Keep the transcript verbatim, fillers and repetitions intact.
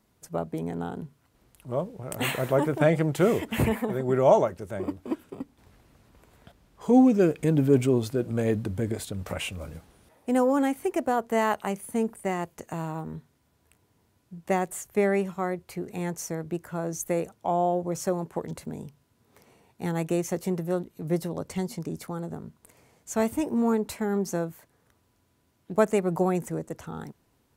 It's about being a nun. Well, I'd like to thank him too. I think we'd all like to thank him. Who were the individuals that made the biggest impression on you? You know, when I think about that, I think that um, that's very hard to answer because they all were so important to me. And I gave such individual attention to each one of them. So I think more in terms of what they were going through at the time.